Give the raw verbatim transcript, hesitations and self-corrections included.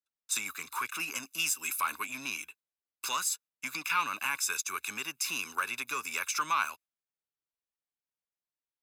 so you can quickly and easily find what you need. Plus, you can count on access to a committed team ready to go the extra mile